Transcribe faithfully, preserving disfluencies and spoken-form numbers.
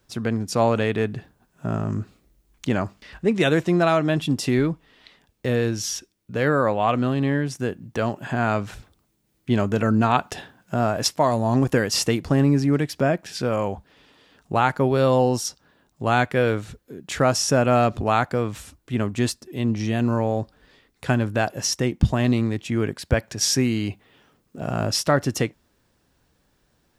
They've been consolidated. Um, you know, I think the other thing that I would mention too is there are a lot of millionaires that don't have, you know, that are not uh, as far along with their estate planning as you would expect. So lack of wills, lack of trust setup, lack of, you know, just in general, kind of that estate planning that you would expect to see uh, start to take.